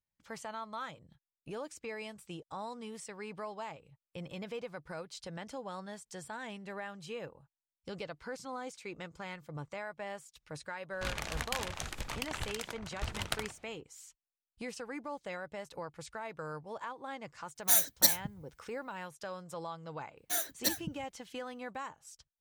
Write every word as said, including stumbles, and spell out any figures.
percent online. You'll experience the all-new Cerebral Way, an innovative approach to mental wellness designed around you. You'll get a personalized treatment plan from a therapist, prescriber, or both in a safe and judgment-free space. Your Cerebral therapist or prescriber will outline a customized plan with clear milestones along the way, so you can get to feeling your best.